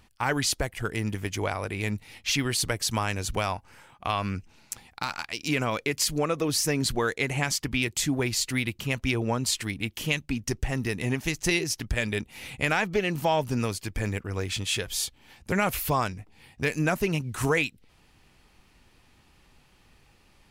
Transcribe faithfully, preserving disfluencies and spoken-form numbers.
I respect her individuality, and she respects mine as well. Um, I, you know, it's one of those things where it has to be a two-way street. It can't be a one street. It can't be dependent. And if it is dependent, and I've been involved in those dependent relationships, they're not fun. They're nothing great